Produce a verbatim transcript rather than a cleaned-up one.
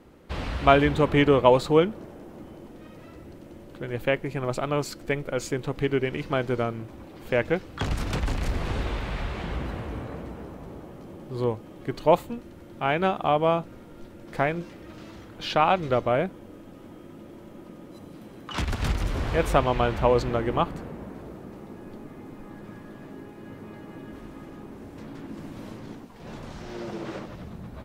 mal den Torpedo rausholen. Wenn ihr Ferkelchen an was anderes denkt als den Torpedo, den ich meinte, dann Ferkel. So, getroffen. Einer, aber kein Schaden dabei. Jetzt haben wir mal einen Tausender gemacht.